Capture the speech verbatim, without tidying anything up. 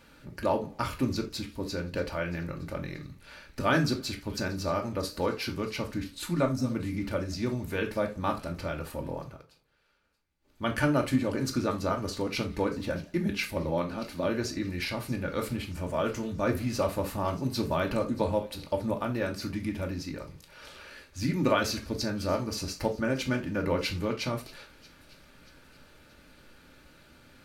glauben achtundsiebzig Prozent der teilnehmenden Unternehmen. dreiundsiebzig Prozent sagen, dass deutsche Wirtschaft durch zu langsame Digitalisierung weltweit Marktanteile verloren hat. Man kann natürlich auch insgesamt sagen, dass Deutschland deutlich ein Image verloren hat, weil wir es eben nicht schaffen, in der öffentlichen Verwaltung, bei Visa-Verfahren und so weiter überhaupt auch nur annähernd zu digitalisieren. siebenunddreißig Prozent sagen, dass das Top-Management in der deutschen Wirtschaft